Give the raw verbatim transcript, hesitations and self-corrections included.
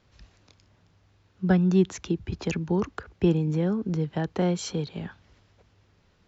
бандитский петербург передел девятая серия